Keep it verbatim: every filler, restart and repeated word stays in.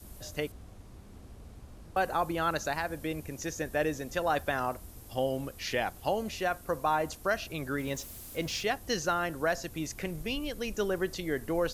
take. But I'll be honest, I haven't been consistent. That is until I found Home Chef. Home Chef provides fresh ingredients and chef-designed recipes conveniently delivered to your doorstep.